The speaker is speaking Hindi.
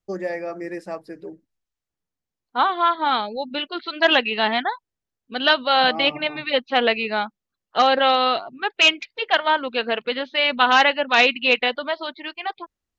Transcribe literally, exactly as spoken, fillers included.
हो जाएगा मेरे हिसाब से तो। हाँ हाँ हाँ, वो बिल्कुल सुंदर लगेगा, है ना। मतलब अ, हाँ देखने में हाँ। भी अच्छा लगेगा। और अ, मैं पेंटिंग भी करवा लूँ क्या घर पे? जैसे बाहर अगर वाइट गेट है तो मैं सोच रही हूँ कि ना